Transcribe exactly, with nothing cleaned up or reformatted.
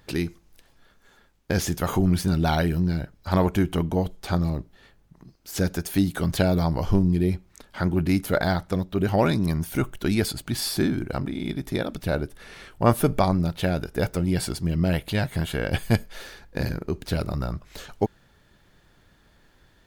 situation med sina lärjungar. Han har varit ute och gått, han har sett ett fikonträd och han var hungrig. Han går dit för att äta något och det har ingen frukt och Jesus blir sur, han blir irriterad på trädet och han förbannar trädet. Det är ett av Jesus mer märkliga kanske uppträdanden. Och